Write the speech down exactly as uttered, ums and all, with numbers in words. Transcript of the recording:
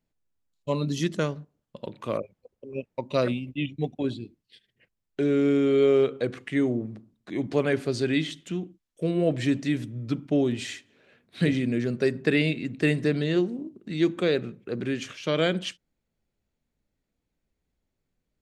Só na digital. Ok. Ok, e diz-me uma coisa. Eh, é porque eu, eu planei fazer isto com o objetivo de depois. Imagina, eu juntei tri- trinta mil e eu quero abrir os restaurantes.